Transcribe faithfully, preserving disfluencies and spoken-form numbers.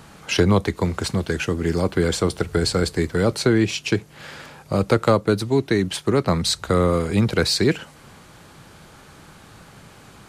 šie notikumi, kas notiek šobrīd Latvijā, ir savstarpēji saistīti vai atsevišķi. Tā kā pēc būtības, protams, ka interesi ir.